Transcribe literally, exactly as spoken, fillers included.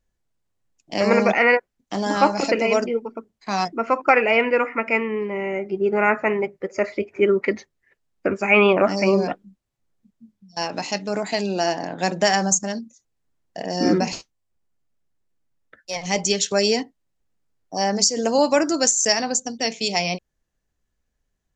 طب انا ب... آه انا انا بخطط بحب الايام برضه دي وبفكر بفكر الايام دي اروح مكان آه، جديد، وانا عارفه انك بتسافري كتير وكده. تنصحيني اروح فين ايوه، بقى؟ بحب اروح الغردقة مثلا. آه مم. بحب يعني هادية شوية. آه مش اللي هو برضه، بس انا بستمتع فيها يعني.